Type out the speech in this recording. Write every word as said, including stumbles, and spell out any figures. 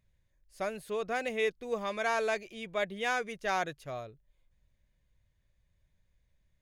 संशोधन हेतु हमरा लग ई बढ़िया विचार छल।